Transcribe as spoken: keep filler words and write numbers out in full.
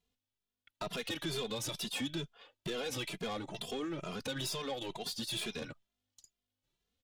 Après quelques heures d'incertitude, Pérez récupéra le contrôle, rétablissant l'ordre constitutionnel.